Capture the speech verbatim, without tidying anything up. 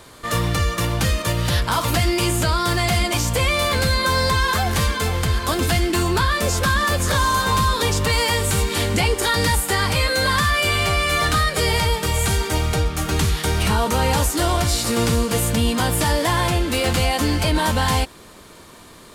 Auch wenn die Sonne nicht immer lacht und wenn du manchmal traurig bist, denk dran, dass da immer jemand ist. Cowboy aus Lutsch, du bist niemals allein, wir werden immer bei